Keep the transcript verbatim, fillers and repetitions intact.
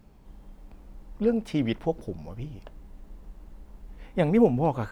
เรื่องชีวิตพวกผมวะพี่อย่างที่ผมบอกอะ